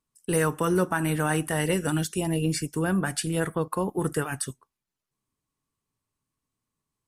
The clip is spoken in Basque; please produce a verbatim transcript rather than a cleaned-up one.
Leopoldo Panero aita ere Donostian egin zituen batxilergoko urte batzuk.